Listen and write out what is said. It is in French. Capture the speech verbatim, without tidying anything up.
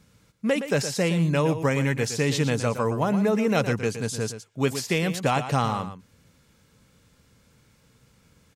Make the same no-brainer decision as over one million other businesses with Stamps dot com.